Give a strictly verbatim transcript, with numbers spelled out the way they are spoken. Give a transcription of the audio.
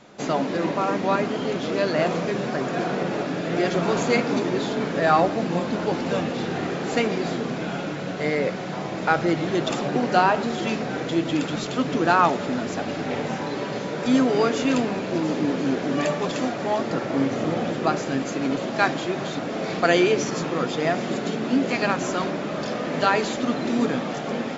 Pelo Paraguai de energia elétrica de Itaipu. Veja você que isso é algo muito importante. Sem isso, é, haveria dificuldades de, de, de, de estruturar o financiamento. E hoje o, o, o, o Mercosul conta com fundos bastante significativos para esses projetos de integração da estrutura